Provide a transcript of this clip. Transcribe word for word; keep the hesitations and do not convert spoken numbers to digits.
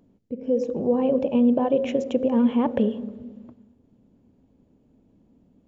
Because why would anybody choose to be unhappy?